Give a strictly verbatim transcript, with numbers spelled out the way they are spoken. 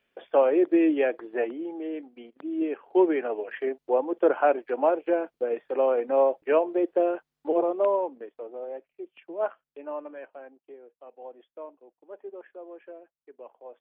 صاحب یک زعیم ملی خوبی نباشیم و همونطور هرج مرج به اصطلاح اینا جام بیته مورانا میسازه. هیچ وقت اینا نمیخواین که افغانستان حکومتی داشته باشه که به خواست